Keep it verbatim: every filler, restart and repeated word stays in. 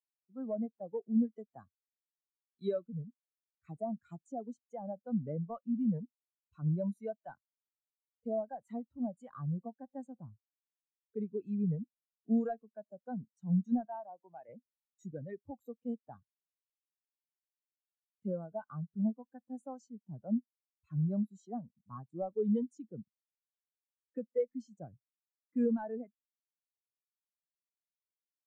을 원했다고 운을 뗐다. 이어 그는 가장 같이 하고 싶지 않았던 멤버 일 위는 박명수였다. 대화가 잘 통하지 않을 것 같아서다. 그리고 이 위는 우울할 것 같았던 정준하다라고 말해 주변을 폭소케 했다. 대화가 안 통할 것 같아서 싫다던 박명수 씨랑 마주하고 있는 지금. 그때 그 시절 그 말을 했